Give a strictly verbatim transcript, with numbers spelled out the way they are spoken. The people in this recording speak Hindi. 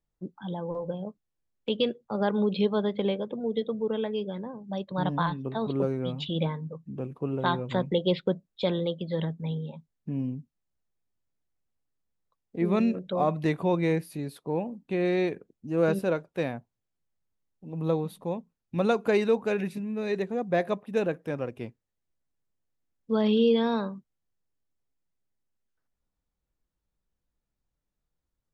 अलग हो गए हो। लेकिन अगर मुझे पता चलेगा तो मुझे तो बुरा लगेगा ना भाई, तुम्हारा पास हम्म, था बिल्कुल उसको लगेगा। पीछे ही रहने दो। बिल्कुल लगेगा साथ भाई। साथ लेके इसको चलने की जरूरत नहीं है। हम्म। इवन हम्म, तो आप देखोगे इस चीज को कि जो हम्म, ऐसे रखते हैं, मतलब उसको, मतलब कई लोग रिलेशन में ये देखा बैकअप की तरह रखते हैं लड़के। वही ना।